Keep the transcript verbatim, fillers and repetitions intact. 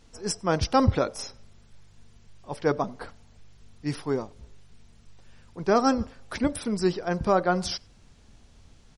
ist mein Stammplatz auf der Bank, wie früher. Und daran knüpfen sich ein paar ganz